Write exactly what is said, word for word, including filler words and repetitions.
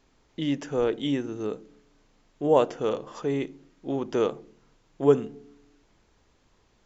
eat is what 黑 would 问